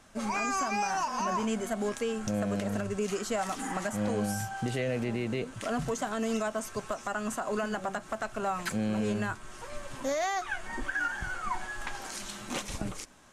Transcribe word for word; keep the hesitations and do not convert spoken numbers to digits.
Ano sama, madinidi sa buti. Sa buti kasi nagdididi siya, magastos. Hindi mm. siya yung nagdididi. Alam po siya ano yung gatas ko, parang sa ulan na patak-patak lang, mm. mahina.